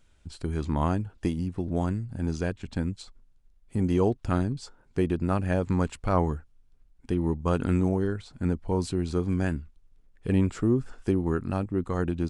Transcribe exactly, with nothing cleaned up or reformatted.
to his mind, the evil one and his adjutants. In the old times, they did not have much power. They were but annoyers and opposers of men, and in truth they were not regarded as